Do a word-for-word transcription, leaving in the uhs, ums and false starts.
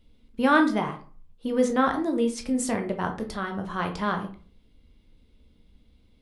Beyond that, he was not in the least concerned about the time of high tide.